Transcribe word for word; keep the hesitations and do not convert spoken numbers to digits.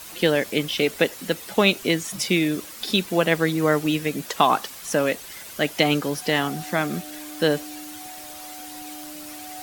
in shape, but the point is to keep whatever you are weaving taut, so it like dangles down from the